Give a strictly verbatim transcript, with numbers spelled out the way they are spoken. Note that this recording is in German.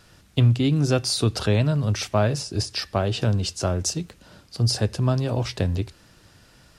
Im Gegensatz zu Tränen und Schweiß ist Speichel nicht salzig, sonst hätte man ja auch ständig